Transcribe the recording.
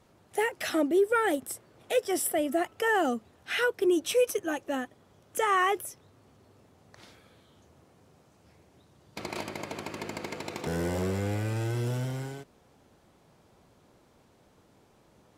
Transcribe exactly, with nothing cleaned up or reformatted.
That can't be right. It just saved that girl. How can he treat it like that? Dad?